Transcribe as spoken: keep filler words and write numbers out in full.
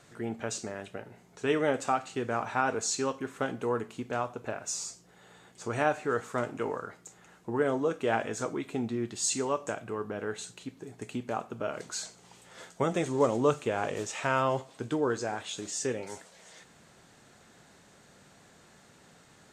Green Pest Management. Today we're going to talk to you about how to seal up your front door to keep out the pests. So we have here a front door. What we're going to look at is what we can do to seal up that door better so keep the, to keep out the bugs. One of the things we want to look at is how the door is actually sitting.